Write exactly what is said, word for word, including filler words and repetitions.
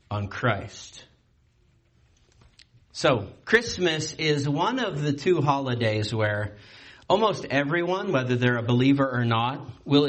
on Christ. So, Christmas is one of the two holidays where almost everyone, whether they're a believer or not, will